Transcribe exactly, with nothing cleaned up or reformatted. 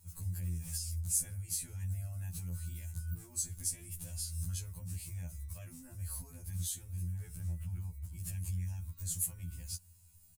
Concaridez, servicio de neonatología, nuevos especialistas, mayor complejidad, para una mejor atención del bebé prematuro y tranquilidad de sus familias.